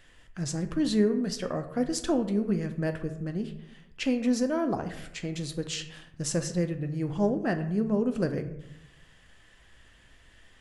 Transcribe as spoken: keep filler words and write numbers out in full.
As I presume Mister Arkwright has told you, we have met with many changes in our life, changes which necessitated a new home and a new mode of living.